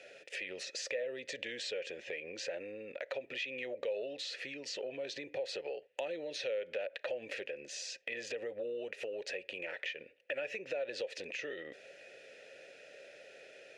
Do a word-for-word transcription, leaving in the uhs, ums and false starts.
It feels scary to do certain things, and accomplishing your goals feels almost impossible. I once heard that confidence is the reward for taking action, and I think that is often true.